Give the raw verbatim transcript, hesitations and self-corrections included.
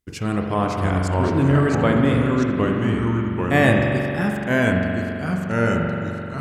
The China Podcast, written and narrated by me, narrated by me, and if after, and if after, and if